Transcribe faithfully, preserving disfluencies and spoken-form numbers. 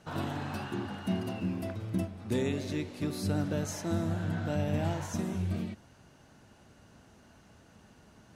Desde que o samba é samba é assim.